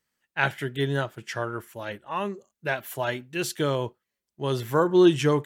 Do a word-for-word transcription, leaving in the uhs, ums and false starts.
after getting off a charter flight. On that flight, Disco was verbally joking